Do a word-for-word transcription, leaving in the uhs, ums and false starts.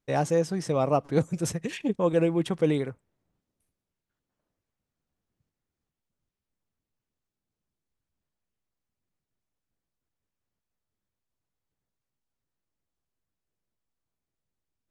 te hace eso y se va rápido. Entonces, como que no hay mucho peligro.